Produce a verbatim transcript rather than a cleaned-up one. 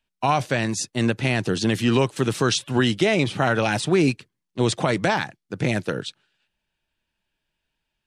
offense in the Panthers. And if you look for the first three games prior to last week, it was quite bad, the Panthers.